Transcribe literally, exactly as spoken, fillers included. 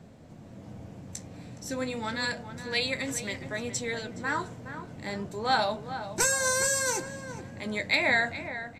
So when you want to play your instrument, bring it to your mouth and blow, and your air